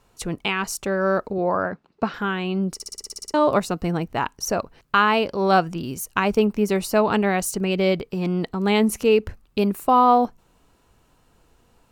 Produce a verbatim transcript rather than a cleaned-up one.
to an aster or behind or something like that. So I love these. I think these are so underestimated in a landscape in fall.